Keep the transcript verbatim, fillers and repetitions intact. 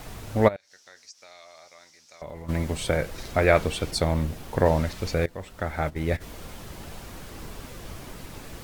Mulla ehkä kaikista rankinta on ollut niinku se ajatus, että se on kroonista, se ei koskaan häviä.